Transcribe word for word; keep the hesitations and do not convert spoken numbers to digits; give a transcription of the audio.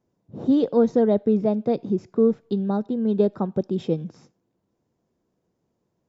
he also represented his school in multimedia competitions